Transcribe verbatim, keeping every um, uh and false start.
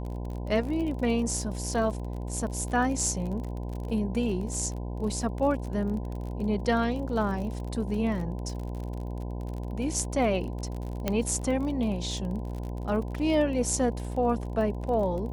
every remains of self-subsisting in these, we support them in a dying life to the end. This state and its termination are clearly set forth by Paul